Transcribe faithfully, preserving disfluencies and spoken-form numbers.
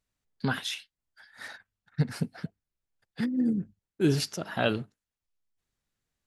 محشي. قشطة، حلو.